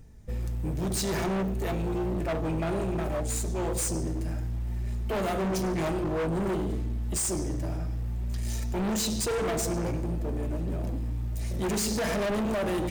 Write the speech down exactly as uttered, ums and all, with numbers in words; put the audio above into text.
무지함 때문이라고만 말할 수가 없습니다. 또 다른 중요한 원인이 있습니다. 본문 십 절의 말씀을 한번 보면은요, 이르시되 하나님 나라의